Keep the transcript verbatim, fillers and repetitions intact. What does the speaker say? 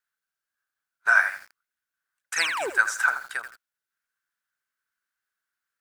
Nej, tänk inte ens tanken.